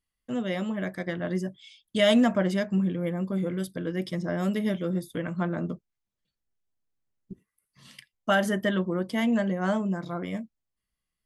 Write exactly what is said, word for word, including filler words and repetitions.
Nos veíamos era cagar la risa. Y a Igna parecía como si le hubieran cogido los pelos de quién sabe dónde y se los estuvieran jalando. Parce, te lo juro que a Igna le va a dar una rabia.